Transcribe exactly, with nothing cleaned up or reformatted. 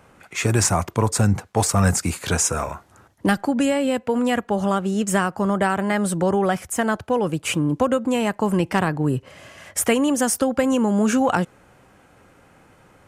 šedesát procent poslaneckých křesel. Na Kubě je poměr pohlaví v zákonodárném sboru lehce nadpoloviční, podobně jako v Nikaraguji. Stejným zastoupením mužů a